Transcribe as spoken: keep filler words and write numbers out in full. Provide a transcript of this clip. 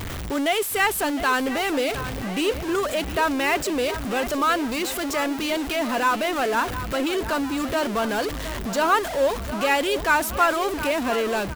उन्नैस सए संतानवे में डीप ब्लू एकटा मैच में वर्तमान विश्व चैंपियन के हराबय वाला पहिल कंप्यूटर बनल जहन ओ गैरी कास्पारोव के हरेलक।